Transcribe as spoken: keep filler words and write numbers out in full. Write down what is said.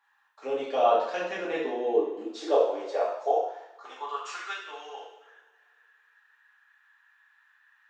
그러니까 칼퇴근해도 눈치가 보이지 않고, 그리고 또 출근도